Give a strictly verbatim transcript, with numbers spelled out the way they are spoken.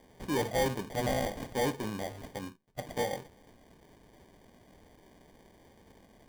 He had heard the tenor escaping them from upstairs.